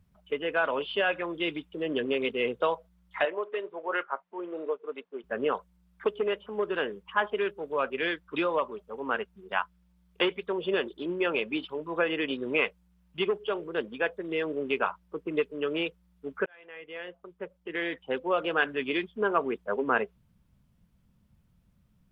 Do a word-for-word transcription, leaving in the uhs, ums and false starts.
제재가 러시아 경제에 미치는 영향에 대해서 잘못된 보고를 받고 있는 것으로 믿고 있다며 푸틴의 참모들은 사실을 보고하기를 두려워하고 있다고 말했습니다. 에이피통신은 익명의 미 정부 관리를 인용해 미국 정부는 이 같은 내용 공개가 푸틴 대통령이 우크라이나에 대한 선택지를 제고하게 만들기를 희망하고 있다고 말했습니다.